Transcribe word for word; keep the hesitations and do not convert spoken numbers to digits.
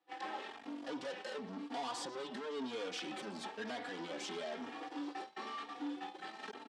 and get an awesomely green Yoshi, because, or not green Yoshi, um,